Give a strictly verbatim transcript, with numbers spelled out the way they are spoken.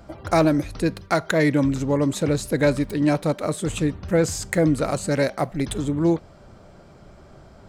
ቃለ ምሕትት አካይዶም ዝብሎም ሰለስተ ጋዜጠኛታት አሶሺየትድ ፕሬስ ከም ዘአሰረ አፍሊጡ ዝብሉ